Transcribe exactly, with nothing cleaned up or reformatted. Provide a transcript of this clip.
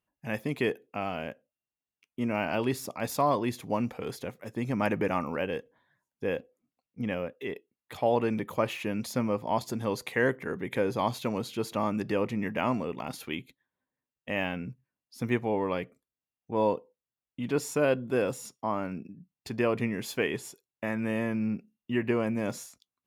And I think it, uh, you know, at least I saw at least one post, I think it might have been on Reddit, that, you know, it called into question some of Austin Hill's character, because Austin was just on the Dale Junior Download last week. And some people were like, well, you just said this on to Dale Junior's face, and then you're doing this